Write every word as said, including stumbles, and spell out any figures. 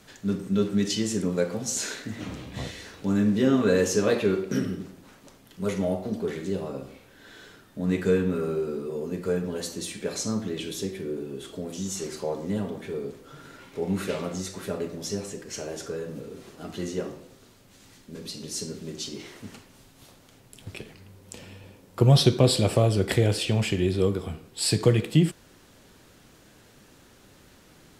Notre, notre métier, c'est nos vacances. On aime bien, bah, c'est vrai que moi je me rends compte, quoi, je veux dire, euh, on est quand même, euh, on est quand même resté super simple et je sais que ce qu'on vit c'est extraordinaire, donc euh, pour nous faire un disque ou faire des concerts, c'est que ça reste quand même euh, un plaisir, même si c'est notre métier. Ok. Comment se passe la phase de création chez les Ogres? C'est collectif?